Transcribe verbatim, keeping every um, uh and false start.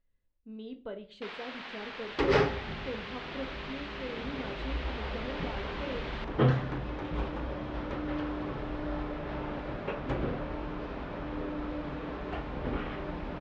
मी परीक्षेचा विचार करतो तेव्हा प्रत्येक वेळी माझी कुतूहल वाढते.